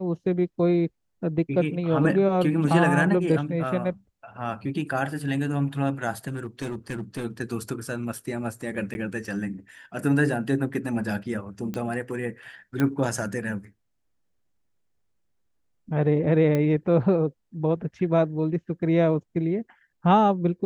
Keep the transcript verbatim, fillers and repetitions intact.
उससे भी कोई दिक्कत क्योंकि नहीं हमें होगी, और क्योंकि मुझे लग जहाँ रहा है हम ना लोग कि हम डेस्टिनेशन है। अ, हाँ, क्योंकि कार से चलेंगे तो हम थोड़ा रास्ते में रुकते रुकते रुकते रुकते दोस्तों के साथ मस्तियाँ मस्तियाँ करते करते चल लेंगे। और तुम तो जानते हो तुम कितने मजाकिया हो, तुम तो हमारे पूरे ग्रुप को हंसाते रहोगे। अरे अरे, ये तो बहुत अच्छी बात बोल दी, शुक्रिया उसके लिए। हाँ बिल्कुल,